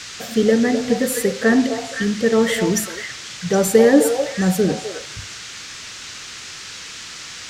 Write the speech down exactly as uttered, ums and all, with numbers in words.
Filament to the second interosseous Dosales nozzle.